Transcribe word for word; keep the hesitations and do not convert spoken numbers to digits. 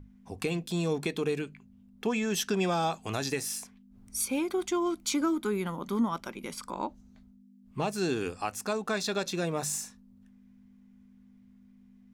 保険金を受け取れるという仕組みは同じです。制度上違うというのはどのあたりですか？まず扱う会社が違います。